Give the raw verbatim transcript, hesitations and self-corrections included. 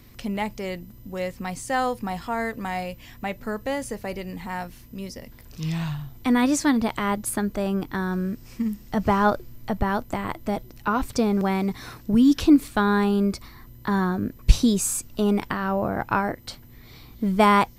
connected with myself, my heart, my my purpose if I didn't have music. Yeah. And I just wanted to add something um, about about that, that often when we can find um, peace in our art, that